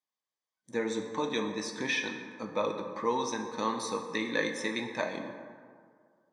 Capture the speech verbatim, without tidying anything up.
There is a podium discussion about the pros and cons of daylight saving time.